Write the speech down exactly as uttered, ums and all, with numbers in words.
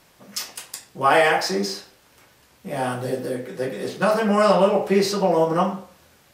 Y-axis. Yeah, they, they, they, it's nothing more than a little piece of aluminum